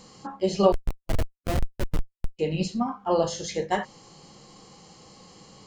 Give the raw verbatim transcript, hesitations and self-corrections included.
és l'augment del cristianisme en la societat.